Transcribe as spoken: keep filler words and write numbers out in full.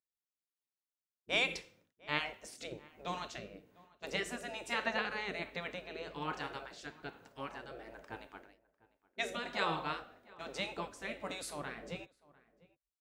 Heat and steam दोनों चाहिए। तो जैसे से नीचे आते जा रहे हैं रिएक्टिविटी के लिए और ज्यादा मशक्कत और ज्यादा मेहनत करनी पड़ रही है। इस बार क्या होगा, जो जिंक ऑक्साइड प्रोड्यूस हो रहा है, जिंक